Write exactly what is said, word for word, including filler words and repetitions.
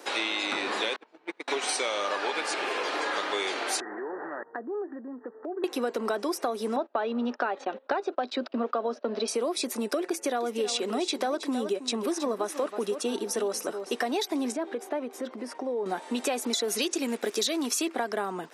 И для этой публики хочется работать как бы серьезно. Одним из любимцев публики в этом году стал енот по имени Катя. Катя под чутким руководством дрессировщицы не только стирала вещи, но и читала книги, чем вызвала восторг у детей и взрослых. И, конечно, нельзя представить цирк без клоуна. Митяй смешил зрителей на протяжении всей программы.